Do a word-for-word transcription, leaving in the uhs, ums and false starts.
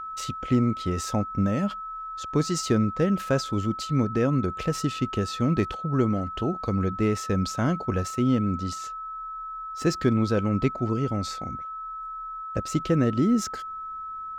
discipline qui est centenaire, se positionne-t-elle face aux outils modernes de classification des troubles mentaux comme le D S M cinq ou la C I M dix? C'est ce que nous allons découvrir ensemble. La psychanalyse